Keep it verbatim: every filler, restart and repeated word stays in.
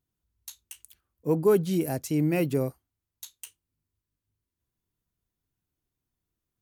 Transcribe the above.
ogójì àti mẹ́jọ.